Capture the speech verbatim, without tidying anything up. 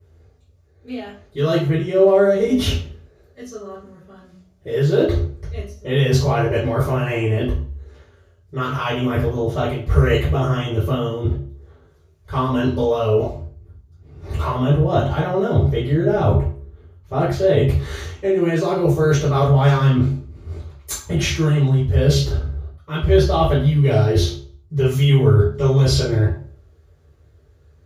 Yeah. You like video R H? It's a lot more fun. Is it? It's it is quite a bit more fun, ain't it? Not hiding like a little fucking prick behind the phone. Comment below. Comment what? I don't know. Figure it out. Fuck's sake. Anyways, I'll go first about why I'm extremely pissed. I'm pissed off at you guys. The viewer. The listener.